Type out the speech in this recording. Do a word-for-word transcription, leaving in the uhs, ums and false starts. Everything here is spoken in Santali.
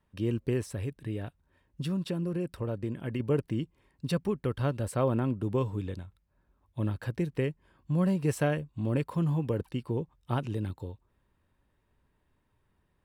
ᱜᱮᱞᱯᱮ ᱥᱟᱹᱦᱤᱛ ᱨᱮᱭᱟᱜ ᱡᱩᱱ ᱪᱟᱸᱫᱳᱨᱮ ᱛᱷᱚᱲᱟᱫᱤᱱ ᱟᱹᱰᱤ ᱵᱟᱹᱲᱛᱤ ᱡᱟᱹᱯᱩᱫ ᱴᱚᱴᱷᱟ ᱫᱷᱟᱥᱟᱣ ᱟᱱᱟᱜ ᱰᱩᱵᱟᱹ ᱦᱩᱭᱞᱮᱱᱟ, ᱚᱱᱟ ᱠᱷᱟᱹᱛᱤᱨᱛᱮ ᱢᱚᱲᱮ ᱜᱮᱥᱟᱭ ᱢᱚᱲᱮ ᱠᱷᱚᱱ ᱦᱚᱸ ᱵᱟᱹᱲᱛᱤ ᱠᱚ ᱟᱫ ᱞᱮᱱᱟᱠᱚ ᱾